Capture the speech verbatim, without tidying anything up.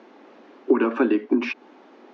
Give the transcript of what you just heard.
oder verlegten